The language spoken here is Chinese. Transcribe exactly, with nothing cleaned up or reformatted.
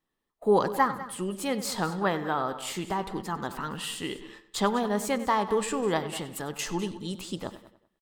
火葬逐渐成为了取代土葬的方式，成为了现代多数人选择处理遗体的